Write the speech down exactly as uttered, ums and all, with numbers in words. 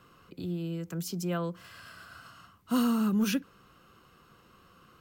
и там сидел а, мужик